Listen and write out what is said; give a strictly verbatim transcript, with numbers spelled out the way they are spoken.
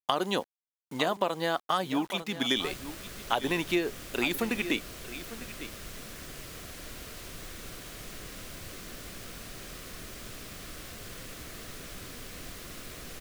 അറിഞ്ഞോ, ഞാൻ പറഞ്ഞ ആ യൂട്ടിലിറ്റി ബില്ലില്ലേ, അതിനെനിക്ക് റീഫണ്ട് കിട്ടി.